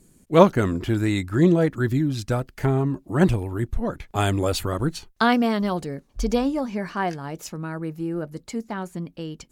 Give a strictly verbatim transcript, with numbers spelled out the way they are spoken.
Welcome to the Greenlight Reviews dot com Rental Report. I'm Les Roberts. I'm Ann Elder. Today you'll hear highlights from our review of the two thousand eight